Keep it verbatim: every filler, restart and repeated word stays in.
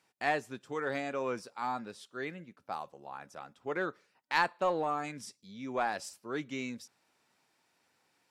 as the Twitter handle is on the screen, and you can follow the Lines on Twitter at the Lines U S. Three games